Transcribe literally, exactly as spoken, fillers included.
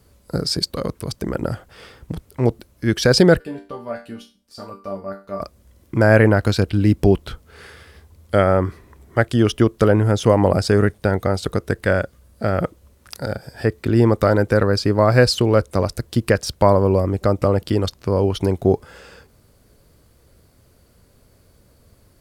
siis toivottavasti mennään. Mutta mut yksi esimerkki nyt on vaikka, just sanotaan vaikka nämä erinäköiset liput. Öö, mäkin just juttelen yhden suomalaisen yrittäjän kanssa, joka tekee öö, Heikki Liimatainen, terveisiä vaan Hessulle, tällaista Kikets-palvelua, mikä on tällainen kiinnostava uusi niin kuin